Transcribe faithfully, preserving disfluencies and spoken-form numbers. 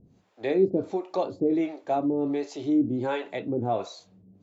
there is a food court selling Kamameshi behind Edmond's house